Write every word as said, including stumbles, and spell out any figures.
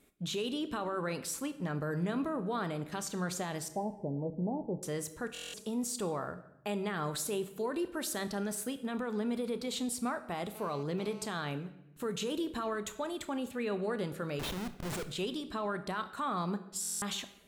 J D Power ranks Sleep Number number one in customer satisfaction with mattresses purchased in-store. And now save forty percent on the Sleep Number limited edition smart bed for a limited time. For J D Power twenty twenty-three award information, visit j d power dot com slash